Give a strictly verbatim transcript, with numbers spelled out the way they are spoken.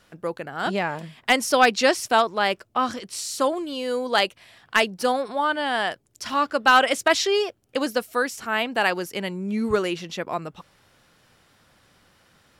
broken up. Yeah. And so I just felt like, oh, it's so new. Like, I don't want to talk about it. Especially, it was the first time that I was in a new relationship on the podcast.